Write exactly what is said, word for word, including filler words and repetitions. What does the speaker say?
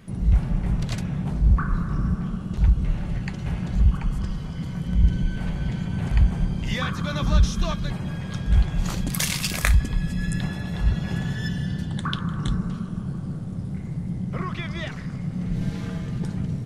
Я тебя на флагшток... Руки вверх!